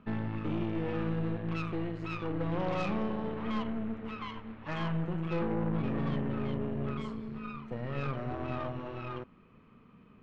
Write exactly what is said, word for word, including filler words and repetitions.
The earth is the Lord, and the fullness thereof.